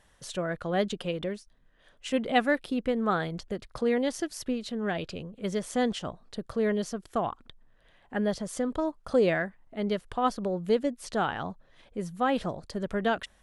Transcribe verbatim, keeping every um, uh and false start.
historical educators, should ever keep in mind that clearness of speech and writing is essential to clearness of thought, and that a simple, clear, and if possible vivid style is vital to the production